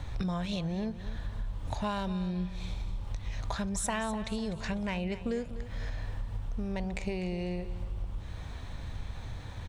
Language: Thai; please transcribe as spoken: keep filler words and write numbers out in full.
หมอเห็นความความเศร้าที่อยู่ข้างในลึกๆมันคือ